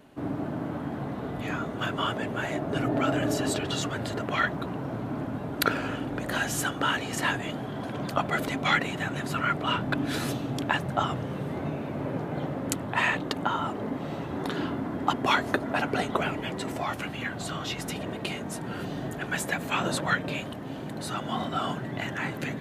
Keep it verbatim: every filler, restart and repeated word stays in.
Yeah, my mom and my little brother and sister just went to the park because somebody's having a birthday party that lives on our block at um at um a park at a playground not too far from here. So she's taking the kids, and my stepfather's working, so I'm all alone, and I figured